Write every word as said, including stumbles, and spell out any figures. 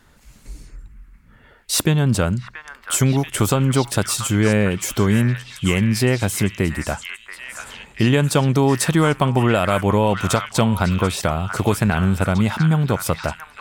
십여 년 전 중국 조선족 자치주의 주도인 옌지에 갔을 때 일이다. 일 년 정도 체류할 방법을 알아보러 무작정 간 것이라 그곳엔 아는 사람이 한 명도 없었다.